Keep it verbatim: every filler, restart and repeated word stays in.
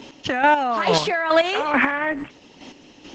Joe. Hi, Shirley. Oh, hi.